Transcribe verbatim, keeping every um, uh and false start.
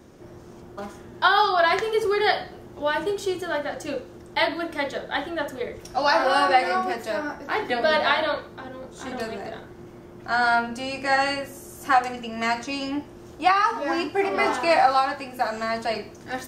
Oh, and I think it's weird that, well, I think she eats it like that too. Egg with ketchup. I think that's weird. Oh, I, I love egg and ketchup. Not, I don't. But I don't, I don't, she I don't like that. Um, do you guys have anything matching? Yeah, yeah we pretty much get a lot of things that match. Like